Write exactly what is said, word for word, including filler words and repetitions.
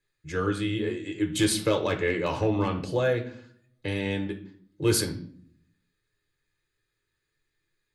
Jersey. It, it just felt like a, a home run play. And listen,